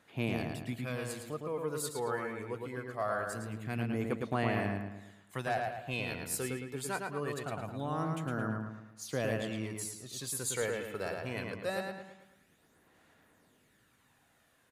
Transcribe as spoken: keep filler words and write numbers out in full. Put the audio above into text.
hand, because you flip over the scoring, you look at your cards, and you kind of make a plan for that hand. So you, there's not really a ton of long-term strategy. It's, it's just a strategy for that hand. But then